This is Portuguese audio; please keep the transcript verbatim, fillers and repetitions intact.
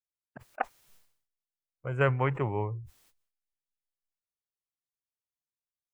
Mas é muito bom.